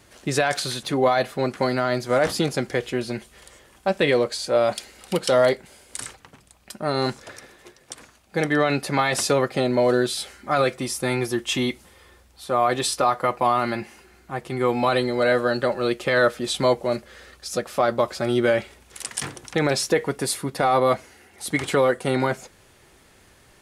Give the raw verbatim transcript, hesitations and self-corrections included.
these axles are too wide for one point nines, but I've seen some pictures and I think it looks uh, looks alright. Um, I'm going to be running Tamiya Silver Can motors. I like these things, they're cheap, so I just stock up on them and I can go mudding or whatever and don't really care if you smoke one. It's like five bucks on eBay. I think I'm going to stick with this Futaba speaker controller it came with.